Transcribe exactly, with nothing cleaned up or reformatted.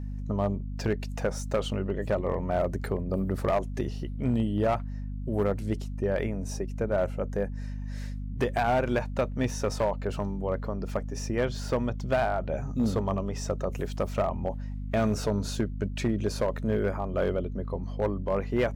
när man trycktestar, som vi brukar kalla det, med kunden. Du får alltid nya oerhört viktiga insikter där, för att det, det är lätt att missa saker som våra kunder faktiskt ser som ett värde mm. som man har missat att lyfta fram. Och en sån supertydlig sak nu handlar ju väldigt mycket om hållbarhet.